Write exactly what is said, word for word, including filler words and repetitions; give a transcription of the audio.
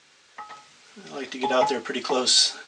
I like to get out there pretty close.